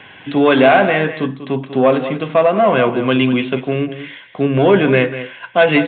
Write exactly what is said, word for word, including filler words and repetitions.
tu olhar, né, tu, tu, tu olha assim e tu fala, não, é alguma linguiça com, com molho, né? A gente